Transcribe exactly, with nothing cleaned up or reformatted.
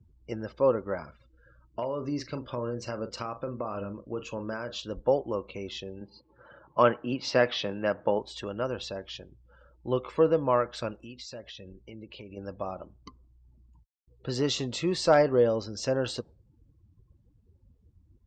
in the photograph. All of these components have a top and bottom which will match the bolt locations on each section that bolts to another section. Look for the marks on each section indicating the bottom. Position two side rails and center support